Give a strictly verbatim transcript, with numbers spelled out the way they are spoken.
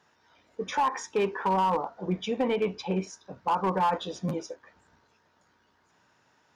The tracks gave Kerala a rejuvenated taste of Baburaj's music.